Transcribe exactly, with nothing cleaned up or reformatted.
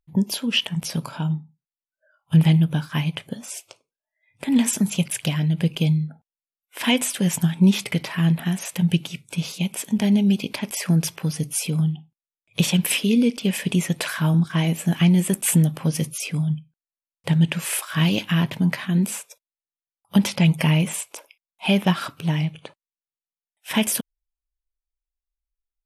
Zustand zu kommen. Und wenn du bereit bist, dann lass uns jetzt gerne beginnen. Falls du es noch nicht getan hast, dann begib dich jetzt in deine Meditationsposition. Ich empfehle dir für diese Traumreise eine sitzende Position, damit du frei atmen kannst und dein Geist hellwach bleibt. Falls du